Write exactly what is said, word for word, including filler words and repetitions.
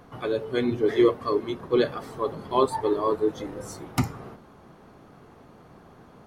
علتهای نژادی و قومی کل افراد خاص به لحاظ جنسی